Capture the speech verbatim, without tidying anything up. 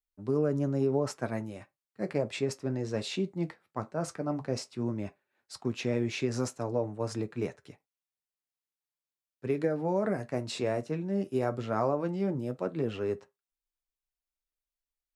было не на его стороне, как и общественный защитник в потасканном костюме, скучающий за столом возле клетки. Приговор окончательный и обжалованию не подлежит.